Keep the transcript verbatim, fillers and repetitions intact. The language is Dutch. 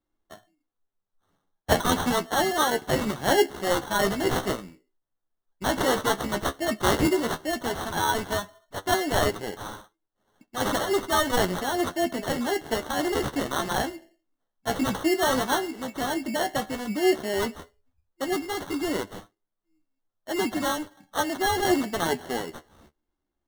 Het aantal eieren in huis ga je missen. Maar je hebt met stukken, iedere stuk is van eigen stijlheid is. Maar als je alle stijlheid is, alle stukken in huis ga je missen, amen. Als je met vier bij je hand, met je hand erbij, dat je een beurt heeft, dan is het wat gebeurd. En dat je dan aan de stijlheid bereid bent.